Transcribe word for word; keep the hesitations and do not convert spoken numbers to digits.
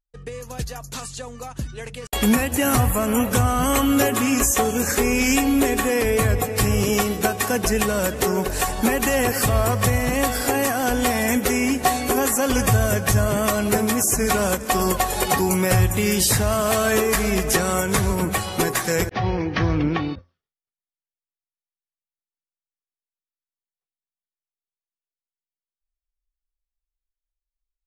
बेवजह फंस जाऊंगा लड़के मैं जावांगा मेरी सुर्खी मेरे अखीं दा कजला तू मेरे ख्वाबे ख्यालें दी गजल दा जान मिसरा तू तू मेरी शायरी जानू मैं तेको गुन